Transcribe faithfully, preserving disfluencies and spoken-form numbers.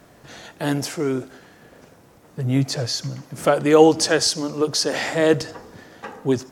and through the New Testament. In fact, the Old Testament looks ahead with